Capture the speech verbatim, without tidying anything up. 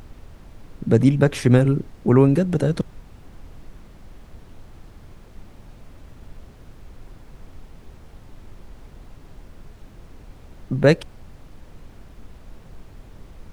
بديل باك شمال، والوينجات بتاعتهم. باك